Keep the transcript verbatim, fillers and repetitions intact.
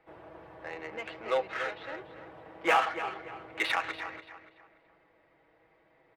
Einen Knopf. Ja, ja, geschafft.